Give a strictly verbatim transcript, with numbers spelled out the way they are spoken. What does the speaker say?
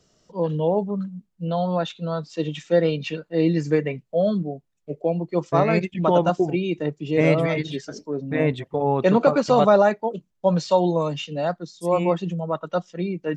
O novo, não, eu acho que não seja diferente. Eles vendem combo. O combo que eu falo é tipo Vende batata como. frita, Vende, refrigerante, vende, essas coisas, né? vende. Com, Porque tu nunca a fala, pessoa vai lá e co- come só o lanche, né? A pessoa sim, gosta de uma batata frita,